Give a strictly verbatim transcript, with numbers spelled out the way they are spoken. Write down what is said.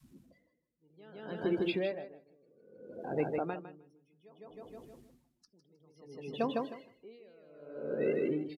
intellectuel avec, avec pas mal de étudiants. Et, euh, et